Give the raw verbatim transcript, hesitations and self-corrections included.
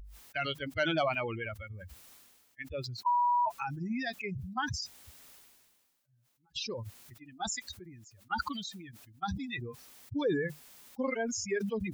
tarde o temprano la van a volver a perder. Entonces, a medida que es más mayor, que tiene más experiencia, más conocimiento y más dinero, puede correr ciertos niveles